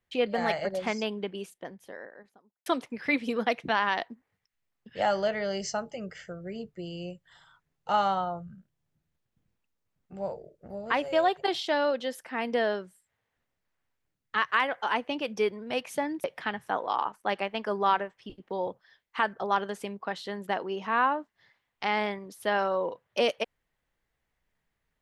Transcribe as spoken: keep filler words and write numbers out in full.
She had been, yeah, like, pretending is... to be Spencer or something, something creepy like that. Yeah, literally something creepy. Um, what, what was I feel like the show just kind of, I, I, I think it didn't make sense. It kind of fell off. Like, I think a lot of people had a lot of the same questions that we have. And so it, it